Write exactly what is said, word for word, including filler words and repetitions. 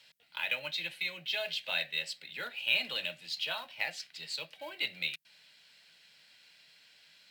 I don't want you to feel judged by this, but your handling of this job has disappointed me.